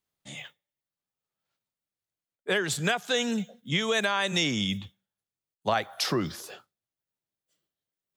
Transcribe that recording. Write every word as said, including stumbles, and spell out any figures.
There's nothing you and I need like truth.